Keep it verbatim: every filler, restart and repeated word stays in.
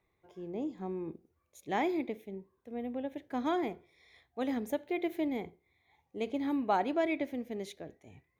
کہ نہیں ہم لائے ہیں ٹفن. تو میں نے بولا پھر کہاں ہیں؟ بولے ہم سب کے ٹفن ہیں لیکن ہم باری باری ٹفن فنش کرتے ہیں.